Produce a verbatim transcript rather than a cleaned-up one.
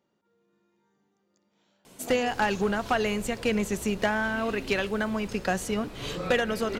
¿Alguna falencia que necesita o requiere alguna modificación? Pero nosotros